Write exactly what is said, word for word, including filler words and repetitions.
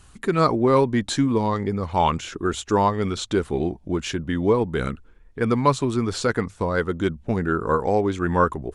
It cannot well be too long in the haunch or strong in the stifle, which should be well bent, and the muscles in the second thigh of a good pointer are always remarkable.